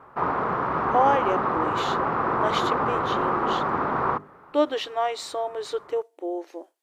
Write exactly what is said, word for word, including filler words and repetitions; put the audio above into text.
Olha, pois, nós te pedimos. Todos nós somos o teu povo.